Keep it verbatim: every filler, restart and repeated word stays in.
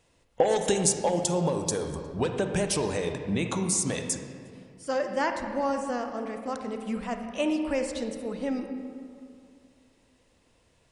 All things automotive with the petrolhead Nico Smith. So that was uh, Andre Vlok, and if you have any questions for him